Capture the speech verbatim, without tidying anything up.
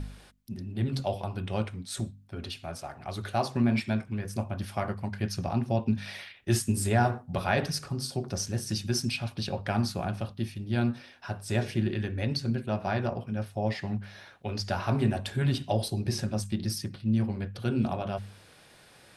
Nimmt auch an Bedeutung zu, würde ich mal sagen. Also Classroom Management, um jetzt nochmal die Frage konkret zu beantworten, ist ein sehr breites Konstrukt. Das lässt sich wissenschaftlich auch gar nicht so einfach definieren, hat sehr viele Elemente mittlerweile auch in der Forschung. Und da haben wir natürlich auch so ein bisschen was wie Disziplinierung mit drin, aber da